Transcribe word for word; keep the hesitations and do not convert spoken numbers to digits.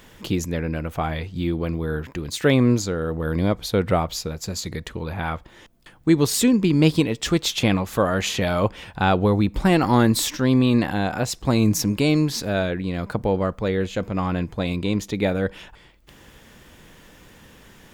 keys in there to notify you when we're doing streams or where a new episode drops. So that's just a good tool to have. We will soon be making a Twitch channel for our show uh, where we plan on streaming uh, us playing some games, uh, you know, a couple of our players jumping on and playing games together.